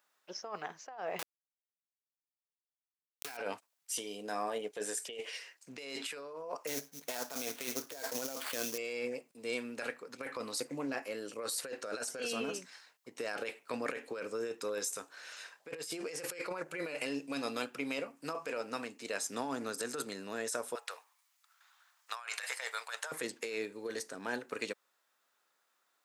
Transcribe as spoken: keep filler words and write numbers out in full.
persona, ¿sabes? Claro, sí, no, y pues es que, de hecho, es, eh, también Facebook te da como la opción de, de, de reco- reconoce como la, el rostro de todas las personas Sí, y te da re- como recuerdo de todo esto. Pero sí, ese fue como el primer, el, bueno, no el primero, no, pero no mentiras, no, no es del dos mil nueve esa foto. No, ahorita que caigo en cuenta, Face- eh, Google está mal, porque yo